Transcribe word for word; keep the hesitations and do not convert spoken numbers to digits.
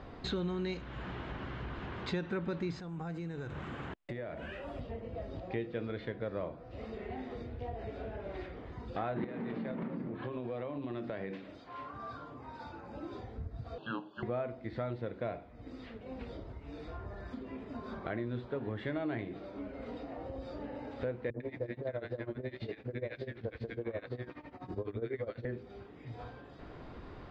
सोनोने छत्रपती संभाजीनगर के चंद्रशेखर राव आज या देशात उठून उभं राहून म्हणत आहेत, बार किसान सरकार आणि नुसतं घोषणा नाही तर त्यांनी त्यांच्या राज्यामध्ये शेतकरी असेल, शेतकरी असेल, गोरगरीब असेल